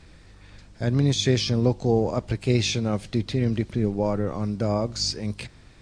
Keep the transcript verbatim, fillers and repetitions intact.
Administration local application of deuterium depleted water on dogs and